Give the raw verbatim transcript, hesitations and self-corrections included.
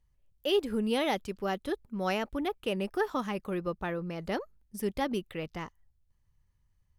এই ধুনীয়া ৰাতিপুৱাটোত মই আপোনাক কেনেকৈ সহায় কৰিব পাৰোঁ মেডাম? জোতা বিক্ৰেতা